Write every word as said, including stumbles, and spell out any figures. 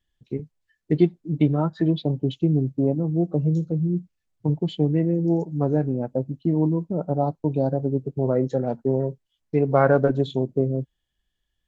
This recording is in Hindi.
के। लेकिन दिमाग से जो संतुष्टि मिलती है ना, वो कहीं ना कहीं उनको सोने में वो मजा नहीं आता, क्योंकि वो लोग ना रात को ग्यारह बजे तक मोबाइल चलाते हैं, फिर बारह बजे सोते हैं।